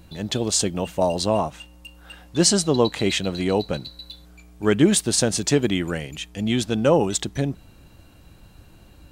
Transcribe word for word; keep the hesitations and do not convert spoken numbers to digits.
until the signal falls off. This is the location of the open. Reduce the sensitivity range and use the nose to pin